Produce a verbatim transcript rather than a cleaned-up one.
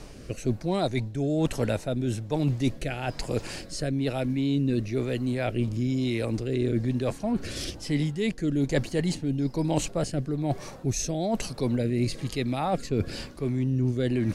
Sur ce point, avec d'autres, la fameuse bande des quatre, Samir Amin, Giovanni Arrighi et André Günther Frank, c'est l'idée que le capitalisme ne commence pas simplement au centre, comme l'avait expliqué Marx, comme une nouvelle, une